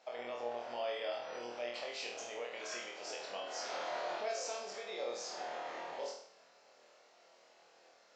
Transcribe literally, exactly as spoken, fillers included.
Having another one of my uh, little vacations, and you weren't going to see me for six months. Where's Sam's videos? What's